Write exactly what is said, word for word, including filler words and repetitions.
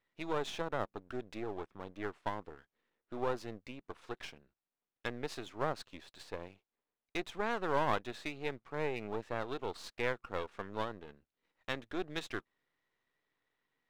He was shut up a good deal with my dear father, who was in deep affliction, and Missus Rusk used to say, "It's rather odd to see him praying with that little scarecrow from London, and good Mister